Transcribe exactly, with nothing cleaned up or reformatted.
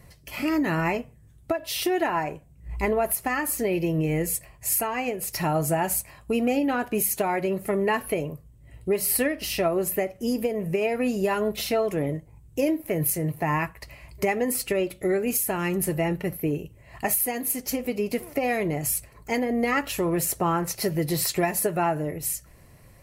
Can I? But should I? And what's fascinating is science tells us we may not be starting from nothing. Research shows that even very young children, infants in fact, demonstrate early signs of empathy, a sensitivity to fairness, and a natural response to the distress of others.